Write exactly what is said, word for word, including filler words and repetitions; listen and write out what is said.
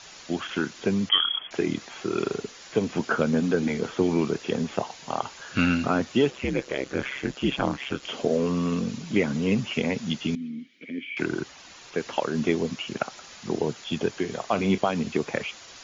不是针对这一次政府可能的那个收入的减少啊。嗯啊 ，G S T 的改革实际上是从两年前已经开始在讨论这个问题了。如果记得对了，二零一八年就开始。